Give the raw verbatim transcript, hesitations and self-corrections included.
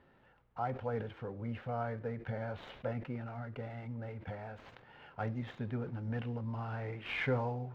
I played it for We Five, they passed. Spanky and Our Gang, they passed. I used to do it in the middle of my show.